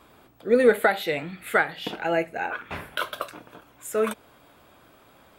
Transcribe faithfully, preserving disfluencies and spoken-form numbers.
really refreshing, fresh. I like that. So